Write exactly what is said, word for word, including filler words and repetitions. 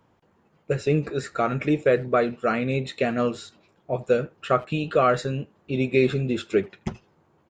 The sink is currently fed by drainage canals of the Truckee-Carson Irrigation District.